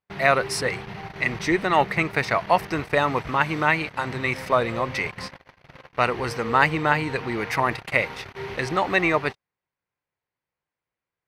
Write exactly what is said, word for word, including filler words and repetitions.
out at sea, and juvenile kingfish are often found with mahi-mahi underneath floating objects. But it was the mahi-mahi that we were trying to catch, as not many opportunities